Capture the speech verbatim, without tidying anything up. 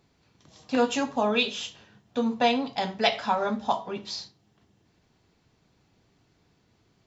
Teochew Porridge Tumpeng and Blackcurrant Pork Ribs